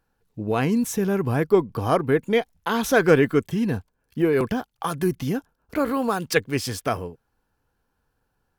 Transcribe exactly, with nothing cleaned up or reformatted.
Wine cellar भएको घर भेट्ने आशा गरेको थिइनँ, यो एउटा अद्वितीय र रोमाञ्चक विशेषता हो।